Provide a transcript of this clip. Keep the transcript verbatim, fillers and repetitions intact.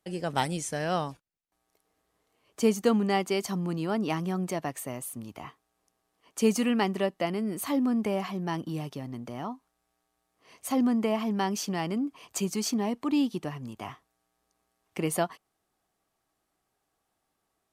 이야기가 많이 있어요. 제주도 문화재 전문위원 양영자 박사였습니다. 제주를 만들었다는 설문대 할망 이야기였는데요. 설문대 할망 신화는 제주 신화의 뿌리이기도 합니다. 그래서